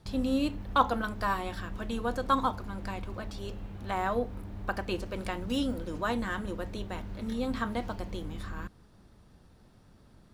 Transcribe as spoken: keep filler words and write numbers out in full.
ทีนี้ออกกำลังกายอะค่ะพอดีว่าจะต้องออกกำลังกายทุกอาทิตย์แล้วปกติจะเป็นการวิ่งหรือว่ายน้ำหรือว่าตีแบดอันนี้ยังทำได้ปกติไหมคะ